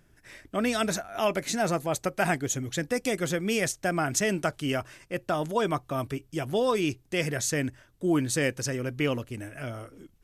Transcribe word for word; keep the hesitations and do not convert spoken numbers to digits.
No niin, Anders Albeck, sinä saat vastata tähän kysymykseen. Tekeekö se mies tämän sen takia, että on voimakkaampi ja voi tehdä sen kuin se, että se ei ole biologinen ö,